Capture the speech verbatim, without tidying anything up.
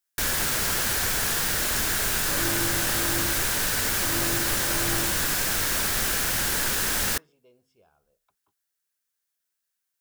residenziale